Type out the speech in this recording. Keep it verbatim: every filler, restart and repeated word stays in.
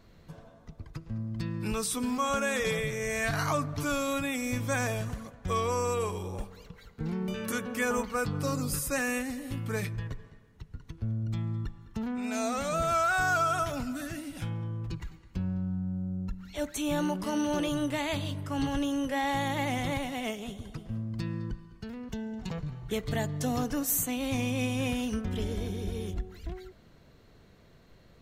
Non so more autonivel, oh, te quiero para todo sempre. Eu te amo como ninguém, como ninguém. E é pra todo sempre.